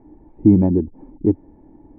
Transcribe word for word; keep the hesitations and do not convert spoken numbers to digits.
He amended, If